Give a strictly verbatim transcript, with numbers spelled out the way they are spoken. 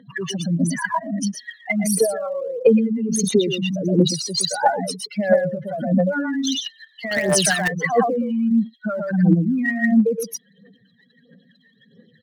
after something has happened. And so in these situations that we just described, Kara preparing the lunch, Kara's friends helping, her coming here, it's